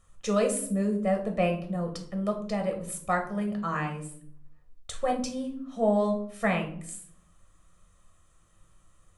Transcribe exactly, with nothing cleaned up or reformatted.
Joyce smoothed out the banknote and looked at it with sparkling eyes. Twenty whole francs.